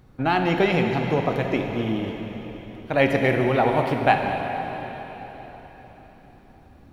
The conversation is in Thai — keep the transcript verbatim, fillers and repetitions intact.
หน้านี้ก็ยังเห็นทำตัวปกติดีใครจะไปรู้ล่ะว่าเขาคิดแบบไหน